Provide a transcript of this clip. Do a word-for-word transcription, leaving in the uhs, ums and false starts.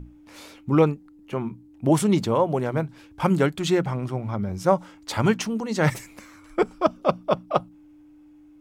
물론 좀 모순이죠. 뭐냐면 밤 열두 시에 방송하면서 잠을 충분히 자야 된다.